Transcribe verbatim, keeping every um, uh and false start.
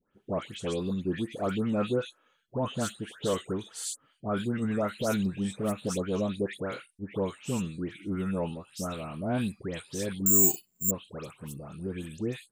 Bakmış olalım dedik. Albümün adı Concentric Circles. Albüm Universal Müziğin Fransa'da olan Decca Records'un bir ürünü olmasına rağmen piyasaya Blue Note tarafından verildi.